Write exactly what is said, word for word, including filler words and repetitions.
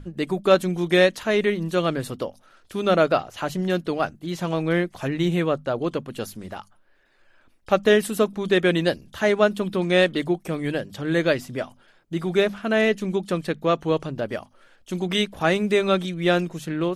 미국과 중국의 차이를 인정하면서도 두 나라가 사십 년 동안 이 상황을 관리해왔다고 덧붙였습니다. 파텔 수석 부대변인은 타이완 총통의 미국 경유는 전례가 있으며 미국의 하나의 중국 정책과 부합한다며 중국이 과잉 대응하기 위한 구실로